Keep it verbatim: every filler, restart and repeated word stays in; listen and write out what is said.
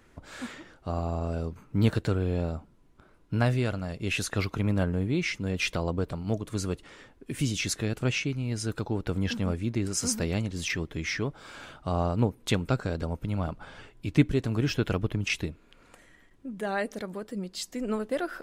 А, некоторые, наверное, я сейчас скажу криминальную вещь, но я читал об этом, могут вызвать физическое отвращение из-за какого-то внешнего вида, из-за состояния, из-за чего-то еще. А, ну, тема такая, да, мы понимаем. И ты при этом говоришь, что это работа мечты. Да, это работа мечты. Ну, во-первых,